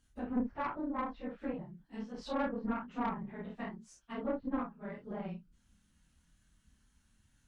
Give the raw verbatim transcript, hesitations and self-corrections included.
But when Scotland lost her freedom, as the sword was not drawn in her defence, I looked not where it lay.